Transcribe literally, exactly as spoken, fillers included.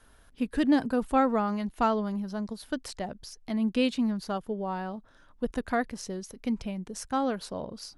He could not go far wrong in following his uncle's footsteps and engaging himself a while with the carcasses that contained the scholar souls.